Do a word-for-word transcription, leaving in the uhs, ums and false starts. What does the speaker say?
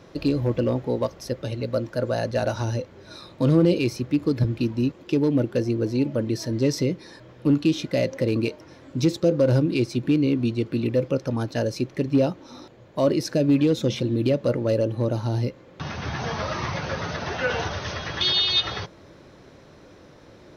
कि होटलों को वक्त से पहले बंद करवाया जा रहा है। उन्होंने एसीपी को धमकी दी कि वो मरकज़ी वज़ीर बंडी संजय से उनकी शिकायत करेंगे, जिस पर बरहम एसीपी ने बीजेपी लीडर पर तमाचा रसीद कर दिया और इसका वीडियो सोशल मीडिया पर वायरल हो रहा है।